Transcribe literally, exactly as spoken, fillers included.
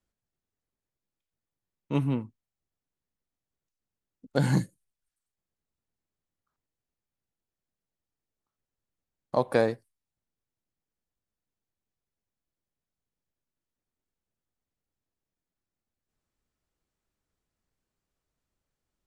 Uhum. Ok.